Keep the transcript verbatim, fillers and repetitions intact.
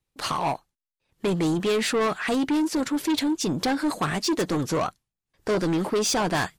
跑。妹妹一边说，还一边做出非常紧张和滑稽的动作，逗得明辉笑得